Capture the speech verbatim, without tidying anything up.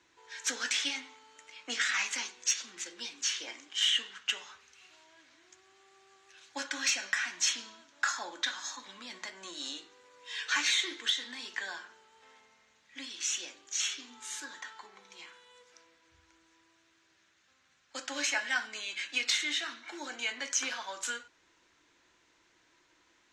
昨天你还在镜子面前梳妆，我多想看清口罩后面的你，还是不是那个略显青涩的姑娘。我多想让你也吃上过年的饺子，